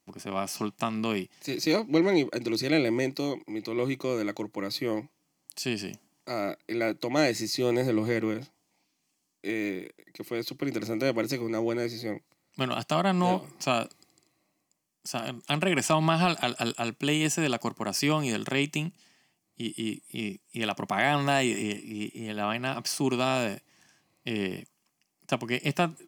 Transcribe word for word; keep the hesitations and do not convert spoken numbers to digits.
porque se va soltando y... Sí, sí, vuelven a introducir el elemento mitológico de la corporación. Sí, sí. A la toma de decisiones de los héroes, eh, que fue súper interesante, me parece que es una buena decisión. Bueno, hasta ahora no, Pero, o, sea, o sea, han regresado más al, al, al play ese de la corporación y del rating y, y, y, y de la propaganda y, y, y de la vaina absurda de... Eh, o sea, porque esta,